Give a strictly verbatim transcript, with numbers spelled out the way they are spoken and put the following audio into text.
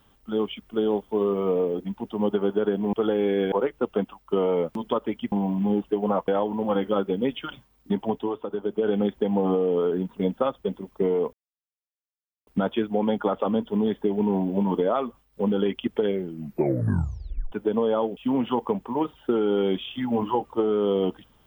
play-off și play-off, din punctul meu de vedere, nu e corectă, pentru că nu toate echipele nu este una pe au un număr egal de meciuri. Din punctul ăsta de vedere, noi suntem influențați, pentru că în acest moment clasamentul nu este unul, unul real. Unele echipe de noi au și un joc în plus și un joc